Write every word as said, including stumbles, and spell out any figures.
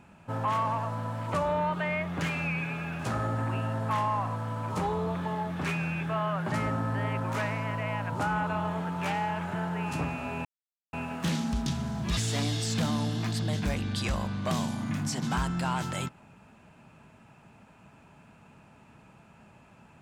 Sandstones may break your bones, and my God, they